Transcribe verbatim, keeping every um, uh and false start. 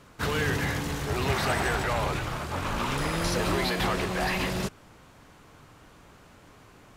Cleared. It looks like they're gone. Send Riggs a target back.